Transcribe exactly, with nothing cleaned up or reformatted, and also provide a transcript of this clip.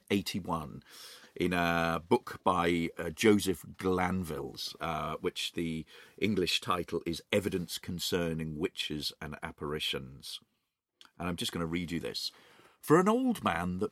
eighty-one in a book by uh, Joseph Glanville, uh, which the English title is Evidence Concerning Witches and Apparitions. And I'm just going to read you this. For an old man that